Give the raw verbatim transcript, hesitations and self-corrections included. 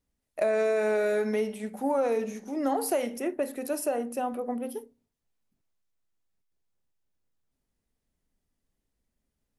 Euh, mais du coup, euh, du coup, non, ça a été, parce que toi, ça a été un peu compliqué.